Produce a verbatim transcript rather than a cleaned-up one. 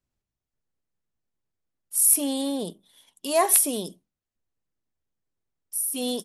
Sim. E assim, sim,